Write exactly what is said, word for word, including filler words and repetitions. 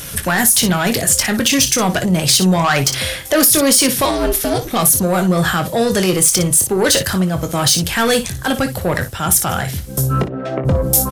West tonight as temperatures drop nationwide. Those stories to follow in full, plus more, and we'll have all the latest in sport coming up with Oisín Kelly at about quarter past five.